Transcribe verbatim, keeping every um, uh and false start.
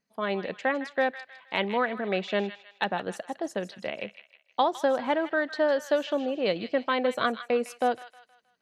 find a transcript and more information about this episode today. Also, head over to social media. You can find us on Facebook,